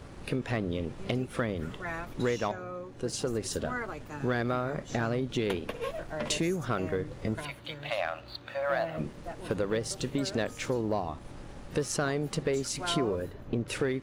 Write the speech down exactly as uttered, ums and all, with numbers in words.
companion and friend, Redon the solicitor, Ramo Ali G, two hundred fifty pounds per annum for the rest of his natural life, the same to be secured in three